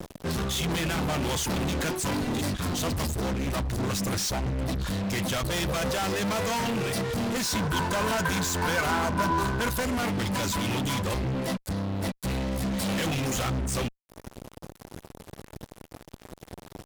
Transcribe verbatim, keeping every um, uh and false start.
Si menavano a sogni cazzoni, salta fuori la pulla stressata che già aveva già le madonne e si butta alla disperata per fermare quel casino di donne. È un'usanza